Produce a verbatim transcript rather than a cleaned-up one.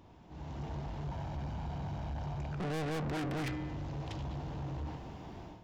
Во-во, буль-буль.